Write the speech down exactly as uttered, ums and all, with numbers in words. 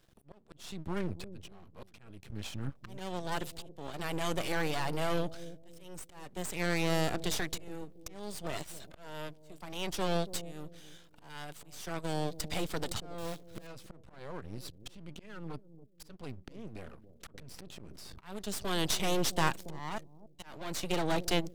what would she bring to the job of county commissioner? I know a lot of people, and I know the area. I know the things that this area of District two deals with, uh, to financial, to uh, if we struggle to pay for the toll. As for priorities, she began with simply being there for constituents. I would just want to change that thought that once you get elected